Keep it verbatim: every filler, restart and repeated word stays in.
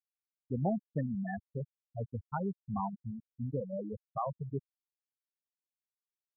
The Mount Kenneth is the highest mountain in the area south of the city.